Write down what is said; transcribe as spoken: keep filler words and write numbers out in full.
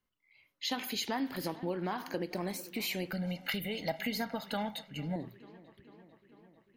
Charles Fishman présente Walmart comme étant l'institution économique privée la plus importante du monde.